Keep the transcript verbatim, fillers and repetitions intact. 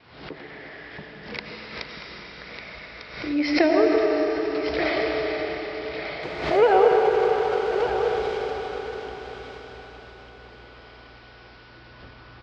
Are you stoned? Hello?